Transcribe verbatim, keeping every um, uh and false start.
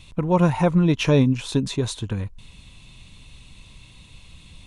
But what a heavenly change since yesterday!